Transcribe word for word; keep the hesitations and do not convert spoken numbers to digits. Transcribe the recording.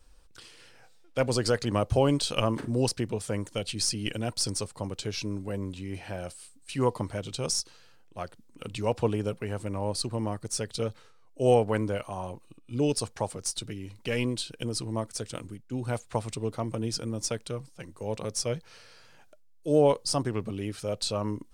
That was exactly my point. Um, most people think that you see an absence of competition when you have fewer competitors, like a duopoly that we have in our supermarket sector, or when there are loads of profits to be gained in the supermarket sector, and we do have profitable companies in that sector, thank God, I'd say. Or some people believe that um,